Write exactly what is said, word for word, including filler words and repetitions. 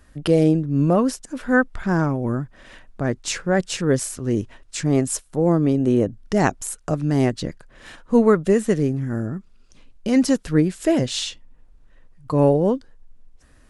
gained most of her power by treacherously transforming the adepts of magic who were visiting her into three fish: gold,